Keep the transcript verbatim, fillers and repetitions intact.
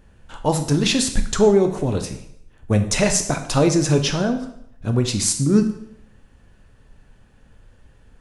of delicious pictorial quality. When Tess baptizes her child, and when she smooth